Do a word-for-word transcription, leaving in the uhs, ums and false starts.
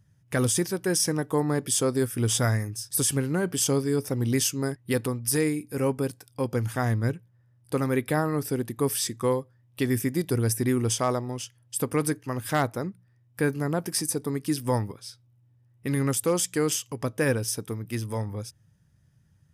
Καλώς ήρθατε σε ένα ακόμα επεισόδιο Philoscience. Στο σημερινό επεισόδιο θα μιλήσουμε για τον J. Robert Oppenheimer, τον Αμερικάνο θεωρητικό φυσικό και διευθυντή του εργαστηρίου Λος Άλαμος στο Project Manhattan κατά την ανάπτυξη της ατομικής βόμβας. Είναι γνωστός και ως ο πατέρας της ατομικής βόμβας.